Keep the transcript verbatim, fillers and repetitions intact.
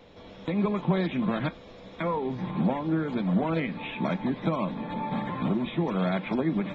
Single equation for how longer than one inch, like your thumb. A little shorter, actually, which